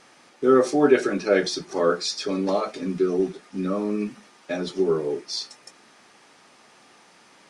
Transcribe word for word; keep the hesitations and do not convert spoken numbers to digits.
There are four different types of parks to unlock and build, known as worlds.